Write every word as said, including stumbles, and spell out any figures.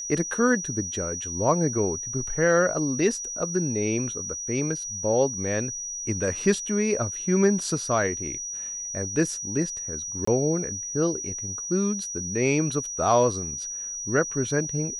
It occurred to the judge long ago to prepare a list of the names of the famous bald men in the history of human society, and this list has grown until it includes the names of thousands, representing